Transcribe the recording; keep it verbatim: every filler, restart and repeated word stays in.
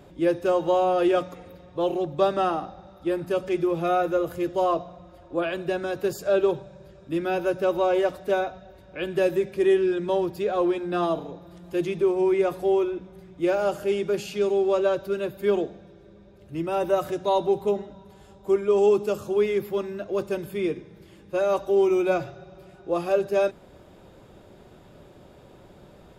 يتضايق، بل ربما ينتقد هذا الخطاب. وعندما تسأله لماذا تضايقت عند ذكر الموت أو النار، تجده يقول: يا أخي بشروا ولا تنفروا. لماذا خطابكم كله تخويف وتنفير؟ فأقول له: وهل